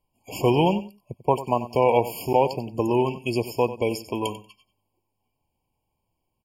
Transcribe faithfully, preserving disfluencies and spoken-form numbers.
A falloon, a portmanteau of float and balloon, is a float-based balloon.